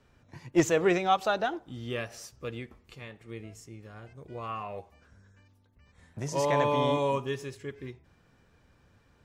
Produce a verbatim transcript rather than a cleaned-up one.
Is everything upside down? Yes, but you can't really see that. Wow. This is oh, gonna be... Oh, this is trippy.